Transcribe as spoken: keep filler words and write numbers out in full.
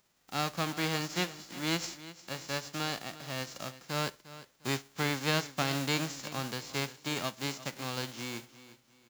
A comprehensive risk assessment has occurred with previous findings on the safety of this technology.